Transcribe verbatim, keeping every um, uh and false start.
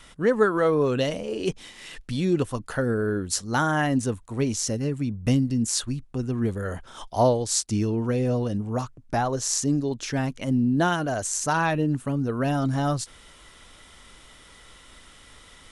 River road, eh? Beautiful curves, lines of grace at every bend and sweep of the river. All steel rail and rock ballast single track, and not a siding from the roundhouse.